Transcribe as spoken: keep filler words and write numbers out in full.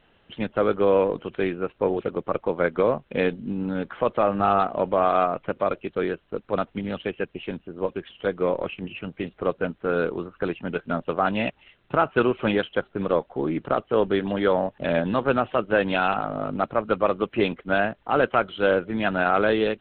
całego tutaj zespołu tego parkowego. Kwota na oba te parki to jest ponad milion sześćset tysięcy złotych, z czego osiemdziesiąt pięć procent uzyskaliśmy dofinansowanie. Prace ruszą jeszcze w tym roku i prace obejmują nowe nasadzenia, naprawdę bardzo piękne, ale także wymianę alejek,